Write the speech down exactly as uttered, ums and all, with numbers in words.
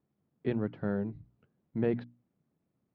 in return, makes